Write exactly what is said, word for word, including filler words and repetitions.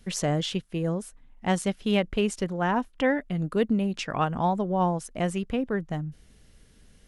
says she feels as if he had pasted laughter and good nature on all the walls as he papered them.